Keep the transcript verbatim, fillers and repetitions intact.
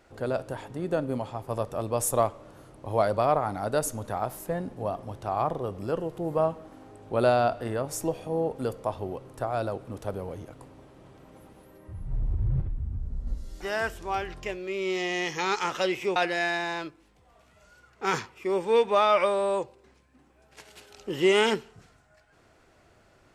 وكلاء تحديدا بمحافظة البصرة، وهو عبارة عن عدس متعفن ومتعرض للرطوبة ولا يصلح للطهو. تعالوا نتابع وإياكم. عدس مال الكمية، ها خلي شوف علم، اه شوفوا باعوا زين.